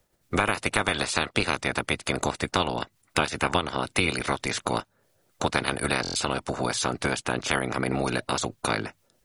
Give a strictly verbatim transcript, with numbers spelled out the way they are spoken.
Värähti kävellessään pihatietä pitkin kohti taloa tai sitä vanhaa tiilirotiskoa, kuten hän yleensä sanoi puhuessaan työstään Sheringhamin muille asukkaille,